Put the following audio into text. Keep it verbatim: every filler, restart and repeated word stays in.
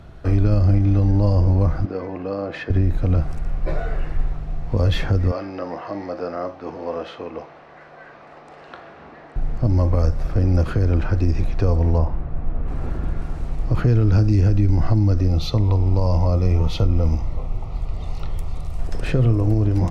لا إله إلا الله وحده لا شريك له وأشهد أن محمدا عبده ورسوله أما بعد فإن خير الحديث كتاب الله وخير الهدي هدي محمد صلى الله عليه وسلم وشر الأمور